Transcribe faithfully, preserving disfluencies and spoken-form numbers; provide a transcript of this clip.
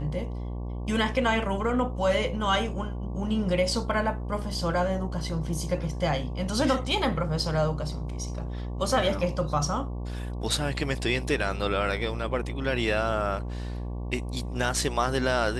Y una vez que no hay rubro, no puede, no hay un, un ingreso para la profesora de educación física que esté ahí. Entonces no tienen profesora de educación física. ¿Vos sabías que esto pasa? Vos sabés que me estoy enterando, la verdad que es una particularidad eh, y nace más de la, de